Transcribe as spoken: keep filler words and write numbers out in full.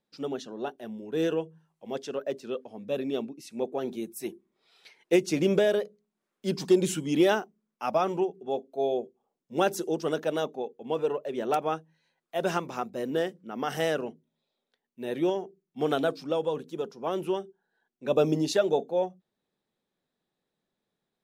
tuna mwashalola emuriro omachiro echire ohombere ni ambu isimwa kwangetse echilimbere itukendi subiria abandu boko mwatsi otwanakanako omobero ebyalaba ebehamba hambene na mahero neryo mona natula oba ulikiba tubanzwa ngabaminyisha ngoko